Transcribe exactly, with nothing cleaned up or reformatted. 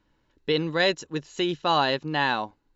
Been read with c five now.